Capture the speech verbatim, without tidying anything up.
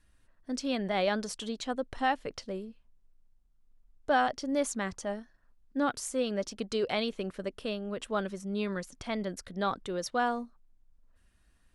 and he and they understood each other perfectly. But in this matter, not seeing that he could do anything for the king which one of his numerous attendants could not do as well,